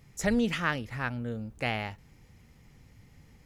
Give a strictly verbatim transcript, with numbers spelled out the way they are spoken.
ฉันมีทางอีกทางนึงแก